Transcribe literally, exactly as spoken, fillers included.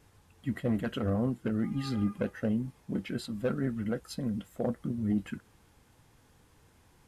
You can get around very easily by train, which is a very relaxing and affordable way too.